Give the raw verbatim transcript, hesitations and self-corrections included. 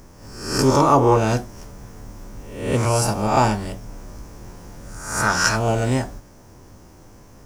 กูต้องเอาโบนัสเป็นโทรศัพท์มาบ้านเนี่ยสามครั้งแล้วนะเนี่ย